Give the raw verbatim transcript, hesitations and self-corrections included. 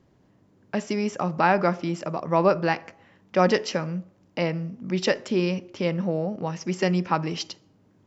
a series of biographies about Robert Black Georgette Chen and Richard Tay Tian Hoe was recently published